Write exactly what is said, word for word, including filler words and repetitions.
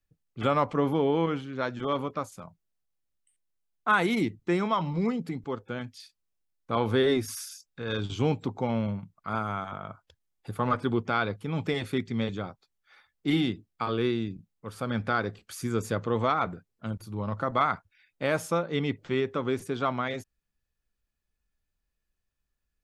Já não aprovou hoje, já adiou a votação. Aí tem uma muito importante, talvez é, junto com a reforma tributária, que não tem efeito imediato, e a lei orçamentária, que precisa ser aprovada antes do ano acabar, essa M P talvez seja mais